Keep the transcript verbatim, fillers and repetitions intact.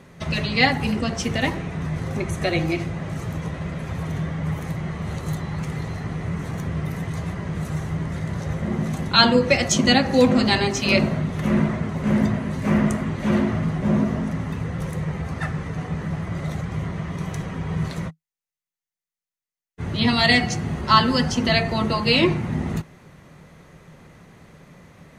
कर लिया, इनको अच्छी तरह मिक्स करेंगे। आलू पे अच्छी तरह कोट हो जाना चाहिए। ये हमारे आलू अच्छी तरह कोट हो गए।